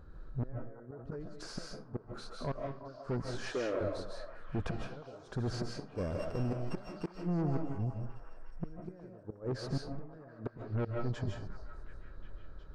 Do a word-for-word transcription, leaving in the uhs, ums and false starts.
Mary replaced books on Alfred's shelves, returned to the sofa, and the room when again a voice demanded her attention.